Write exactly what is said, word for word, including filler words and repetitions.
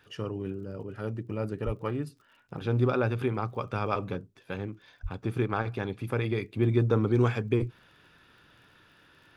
الاكشر وال- والحاجات دي كلها تذاكرها كويس، علشان دي بقى اللي هتفرق معاك وقتها بقى بجد، فاهم؟ هتفرق معاك، يعني في فرق ج- كبير جدا ما بين واحد ب